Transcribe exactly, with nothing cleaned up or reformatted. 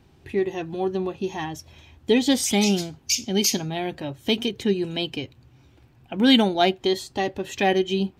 appear to have more than what he has. There's a saying, at least in America, fake it till you make it. I really don't like this type of strategy.